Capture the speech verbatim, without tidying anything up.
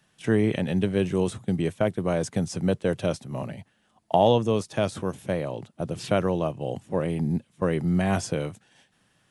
and individuals who can be affected by this can submit their testimony. All of those tests were failed at the federal level for a for a massive